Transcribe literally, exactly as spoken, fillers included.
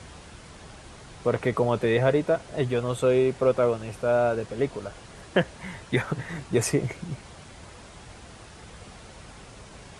Porque como te dije ahorita, eh, yo no soy protagonista de película. Yo, yo sí.